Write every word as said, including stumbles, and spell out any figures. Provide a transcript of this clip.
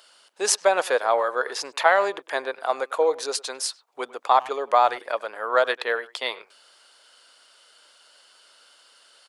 This benefit, however, is entirely dependent on the coexistence with the popular body of an hereditary king.